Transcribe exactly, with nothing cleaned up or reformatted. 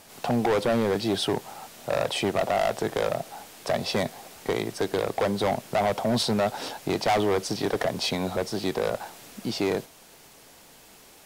通过专业的技术，呃，去把它这个展现给这个观众，然后同时呢，也加入了自己的感情和自己的一些